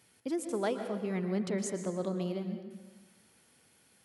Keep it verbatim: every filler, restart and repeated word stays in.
"It is delightful here in winter," said the little maiden.